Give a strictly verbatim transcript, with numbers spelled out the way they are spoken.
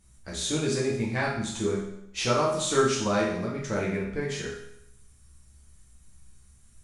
As soon as anything happens to it, shut off the searchlight and let me try to get a picture.